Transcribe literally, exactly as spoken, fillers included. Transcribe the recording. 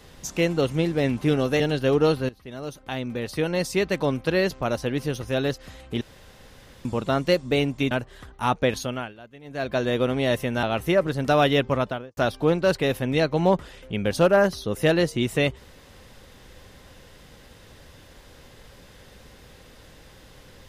que en dos mil veintiuno, de millones de euros destinados a inversiones, siete coma tres para servicios sociales y importante, veintinueve a personal. La teniente de alcalde de Economía de Hacienda García presentaba ayer por la tarde estas cuentas que defendía como inversoras sociales y dice